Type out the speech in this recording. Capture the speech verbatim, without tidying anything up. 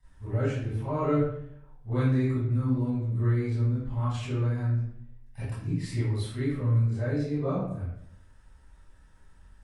Grudged the father when they could no longer graze on the pasture land. At least he was free from anxiety about them.